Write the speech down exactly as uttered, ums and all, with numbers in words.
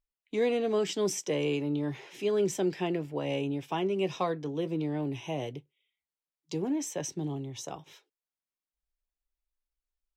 you're in an emotional state and you're feeling some kind of way and you're finding it hard to live in your own head, do an assessment on yourself.